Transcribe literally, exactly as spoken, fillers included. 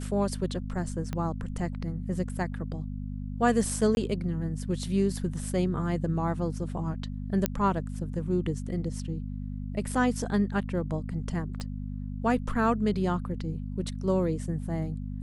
force which oppresses while protecting is execrable? Why the silly ignorance which views with the same eye the marvels of art and the products of the rudest industry excites unutterable contempt? Why proud mediocrity which glories in saying,